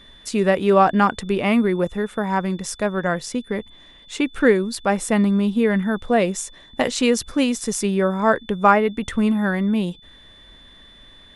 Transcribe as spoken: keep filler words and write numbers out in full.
you that you ought not to be angry with her for having discovered our secret. She proves, by sending me here in her place, that she is pleased to see your heart divided between her and me.